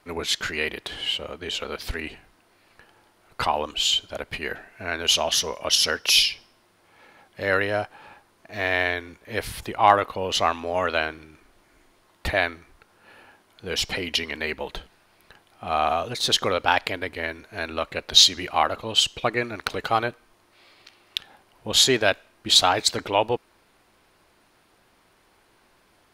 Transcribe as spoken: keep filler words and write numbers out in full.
it was created. So these are the three columns that appear, and there's also a search area, and if the articles are more than ten, there's paging enabled. Uh, let's just go to the back end again and look at the C V Articles plugin and click on it. We'll see that besides the global